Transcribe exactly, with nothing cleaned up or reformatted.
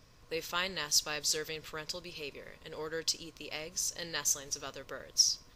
They find nests by observing parental behavior in order to eat the eggs and nestlings of other birds.